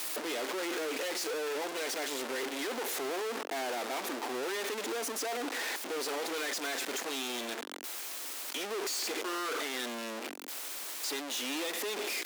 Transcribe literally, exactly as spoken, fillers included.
But yeah, great. Like, X, uh, Ultimate X matches are great. The year before, at uh, Bound for Glory, I think in two thousand seven, there was an Ultimate X match between Elix Skipper and Senji, I think.